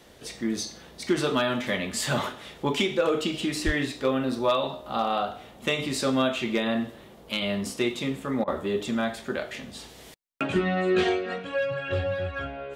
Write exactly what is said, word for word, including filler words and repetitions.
It screws, screws up my own training. So we'll keep the O T Q series going as well. Uh, thank you so much again, and stay tuned for more V O two Max Productions.